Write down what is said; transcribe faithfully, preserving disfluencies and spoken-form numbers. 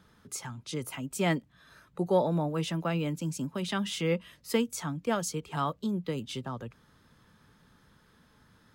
强制裁减。不过，欧盟卫生官员进行会商时，虽强调协调应对之道的